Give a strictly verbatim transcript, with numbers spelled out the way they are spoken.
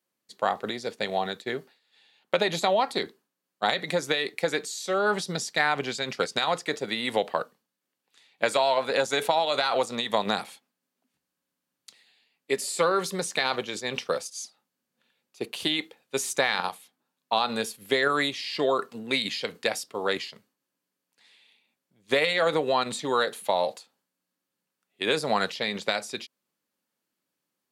properties if they wanted to, but they just don't want to, right? Because they because it serves Miscavige's interest. Now let's get to the evil part, as all of the, as if all of that wasn't evil enough. It serves Miscavige's interests to keep the staff on this very short leash of desperation. They are the ones who are at fault. He doesn't want to change that situation.